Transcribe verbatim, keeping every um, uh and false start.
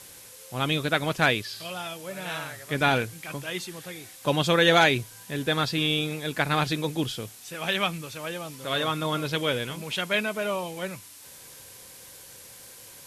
Hola amigos, ¿qué tal? ¿Cómo estáis? Hola, buenas. ¿Qué, ¿Qué tal? Encantadísimo estar aquí. ¿Cómo sobrelleváis el tema sin el carnaval sin concurso? Se va llevando, se va llevando. Se va llevando cuando se puede, ¿no? Mucha pena, pero bueno.